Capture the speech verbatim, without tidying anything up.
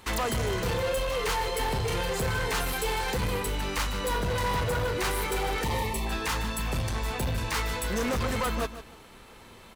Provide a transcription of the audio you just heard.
for you. Не наплевать на...